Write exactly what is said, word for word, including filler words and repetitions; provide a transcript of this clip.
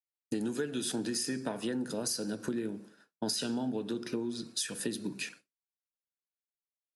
Des nouvelles de son décès parviennent grâce à Napoléon, ancien membre d'Outlaws sur Facebook.